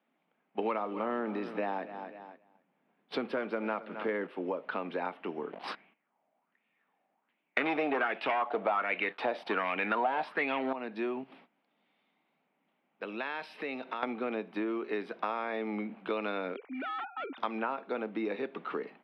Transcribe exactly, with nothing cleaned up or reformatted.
But what I learned is that sometimes I'm not prepared for what comes afterwards. Anything that I talk about, I get tested on. And the last thing I want to do, the last thing I'm going to do is I'm going to, I'm not going to be a hypocrite.